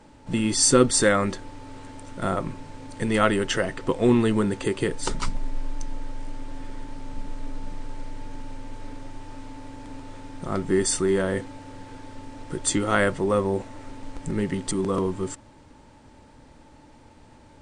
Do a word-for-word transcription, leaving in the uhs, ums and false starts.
the sub sound um, in the audio track, but only when the kick hits. Obviously I put too high of a level, maybe too low of a